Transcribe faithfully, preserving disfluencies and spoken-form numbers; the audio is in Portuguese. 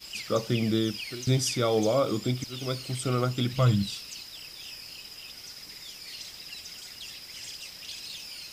para atender presencial lá, eu tenho que ver como é que funciona naquele país.